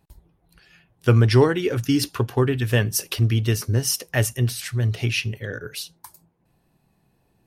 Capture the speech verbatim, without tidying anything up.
The majority of these purported events can be dismissed as instrumentation errors.